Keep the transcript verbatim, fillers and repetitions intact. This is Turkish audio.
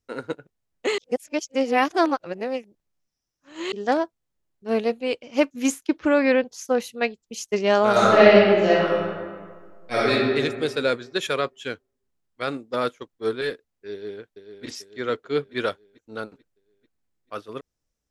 İsviçrece ama ne bileyim. Böyle bir hep Viski Pro görüntüsü hoşuma gitmiştir. Yalan Ha. söylemeyeceğim. Ya benim Elif mesela bizde şarapçı. Ben daha çok böyle e, viski, rakı, bira birinden fazla alırım.